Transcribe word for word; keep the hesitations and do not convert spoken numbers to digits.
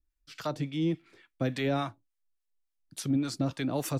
Strategie, bei der zumindest nach den Auffassungen